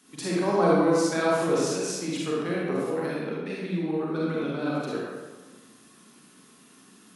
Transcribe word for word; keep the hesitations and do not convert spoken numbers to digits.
You take all my words now for a set speech prepared beforehand, but maybe you will remember them after.